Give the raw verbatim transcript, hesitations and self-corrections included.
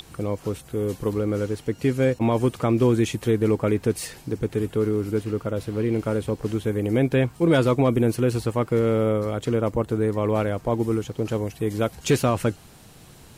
când au fost problemele respective. Am avut cam douăzeci și trei de localități de pe teritoriul județului Caraș-Severin în care s-au produs evenimente. Urmează acum, bineînțeles, să se facă acele rapoarte de evaluare a pagubelor și atunci vom ști exact ce s-a afectat